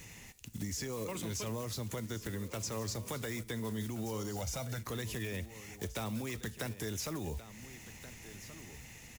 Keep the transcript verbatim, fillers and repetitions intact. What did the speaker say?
Liceo El Salvador Sanfuente, Experimental Salvador Sanfuente. Ahí tengo mi grupo de WhatsApp del colegio que estaba muy expectante del saludo.